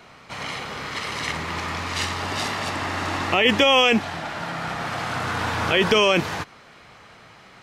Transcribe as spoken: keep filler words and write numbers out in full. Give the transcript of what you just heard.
How you doing? How you doing?